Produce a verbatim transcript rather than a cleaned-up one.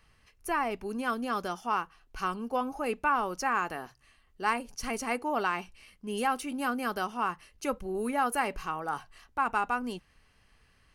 再不尿尿的话，膀胱会爆炸的。来，柴柴过来，你要去尿尿的话，就不要再跑了，爸爸帮你。